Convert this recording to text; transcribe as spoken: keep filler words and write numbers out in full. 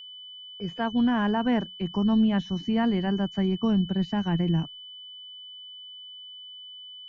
Ezaguna, halaber, ekonomia sozial eraldatzaileko enpresa garela.